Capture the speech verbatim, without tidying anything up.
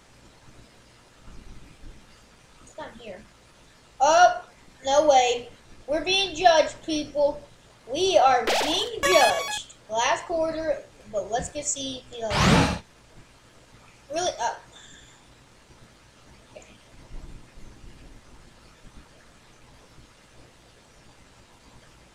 It's not here. Oh, no way. We're being judged, people. We are being judged. Last quarter, but let's get see. You know, really? Uh, okay.